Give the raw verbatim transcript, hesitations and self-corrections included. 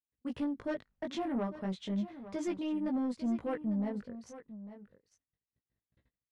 We can put a general question designating the most important members.